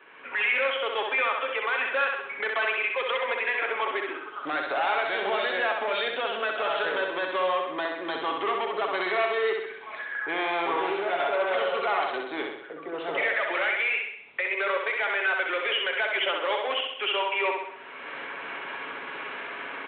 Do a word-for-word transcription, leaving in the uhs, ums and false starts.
Πλήρως στο τοπίο αυτό και μάλιστα με πανηγυρικό τρόπο με την έγγραφη μορφή του. Μάλιστα. Άρα συμφωνείτε απολύτως με, το, με, με, το, με, με τον τρόπο που τα περιγράφει ε, ο κ. του Κάρας, έτσι. Κύριε Καμπουράκη, ενημερωθήκαμε να απεγκλωβίσουμε κάποιους ανθρώπους, τους οποίους